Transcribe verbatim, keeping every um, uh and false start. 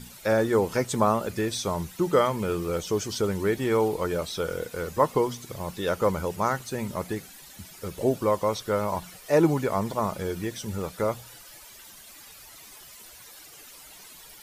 er jo rigtig meget af det, som du gør med uh, Social Selling Radio og jeres uh, blogpost, og det jeg gør med Help Marketing, og det uh, ProBlog også gør, og alle mulige andre uh, virksomheder gør.